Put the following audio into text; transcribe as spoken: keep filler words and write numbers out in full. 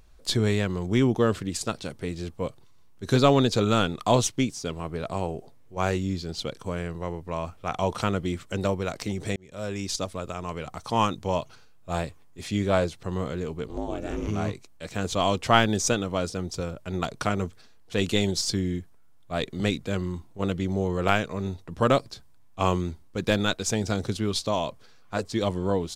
two a.m. and we were going through these Snapchat pages, but because I wanted to learn, I'll speak to them. I'll be like, oh, why are you using Sweatcoin, blah, blah, blah. Like, I'll kind of be, and they'll be like, can you pay me early, stuff like that. And I'll be like, I can't, but like, if you guys promote a little bit more, then mm-hmm. like, I can. So I'll try and incentivize them to, and like kind of play games to like make them want to be more reliant on the product. Um, but then at the same time, because we were start up, I had to do other roles.